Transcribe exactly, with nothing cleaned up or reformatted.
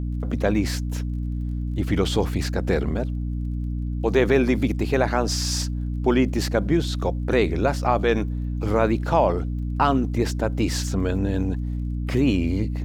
kapitalist i filosofiska termer. Och det är väldigt viktigt, hela hans politiska budskap präglas av en radikal antistatism, en, en krig